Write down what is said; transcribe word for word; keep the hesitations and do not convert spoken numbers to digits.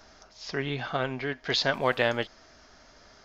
three hundred percent more damage.